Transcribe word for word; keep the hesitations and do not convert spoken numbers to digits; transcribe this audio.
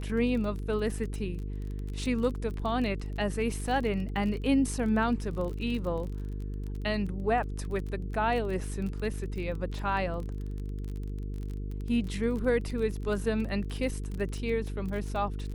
dream of felicity. She looked upon it as a sudden and insurmountable evil, and wept with the guileless simplicity of a child. He drew her to his bosom and kissed the tears from her soft